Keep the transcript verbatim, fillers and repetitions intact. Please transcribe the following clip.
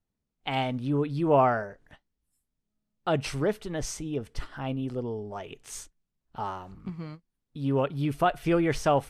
and you you are adrift in a sea of tiny little lights. Um, mm-hmm. You you f- feel yourself